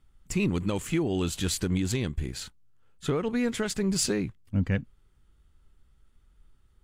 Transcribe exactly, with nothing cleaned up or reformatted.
with no fuel is just a museum piece. So it'll be interesting to see. Okay.